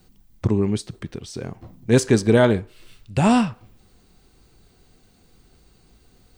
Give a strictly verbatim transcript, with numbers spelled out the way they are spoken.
Програмиста Питър Сейл. Днеска изгря ли? Да!